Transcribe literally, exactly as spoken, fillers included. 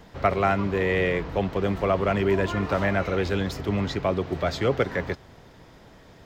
Parlant de com podem col·laborar a nivell d'Ajuntament a través de l'Institut Municipal d'Ocupació, perquè aquest